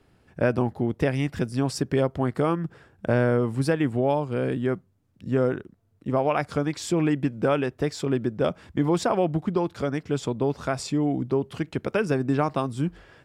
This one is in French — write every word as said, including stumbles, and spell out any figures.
euh, donc au terrien trait d'union c p a point com. Euh, vous allez voir, euh, y a, y a, il va y avoir la chronique sur l'EBITDA, le texte sur l'EBITDA, mais il va aussi avoir beaucoup d'autres chroniques là, sur d'autres ratios ou d'autres trucs que peut-être vous avez déjà entendus.